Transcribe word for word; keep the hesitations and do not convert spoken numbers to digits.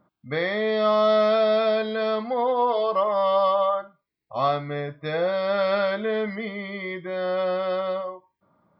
بالموران عم تلميذه